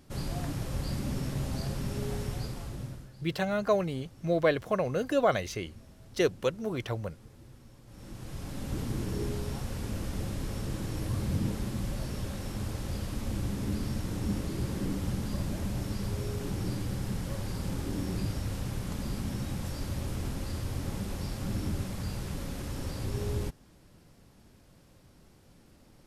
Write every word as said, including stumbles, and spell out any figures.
बिथाङा गावनि मबाइल फनावनो गोबानायसै। जोबोद मुगैथावमोन।